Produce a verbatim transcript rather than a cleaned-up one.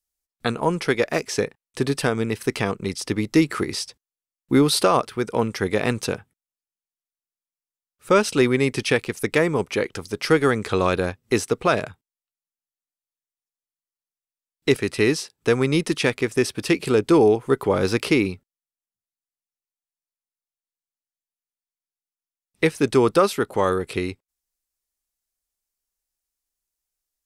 and on-trigger exit to determine if the count needs to be decreased. We will start with on-trigger enter. Firstly, we need to check if the game object of the triggering collider is the player. If it is, then we need to check if this particular door requires a key. If the door does require a key,